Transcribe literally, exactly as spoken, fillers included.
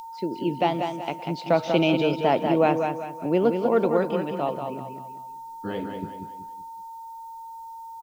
to events at construction angels dot U S. And we look forward to working with all of you. Great.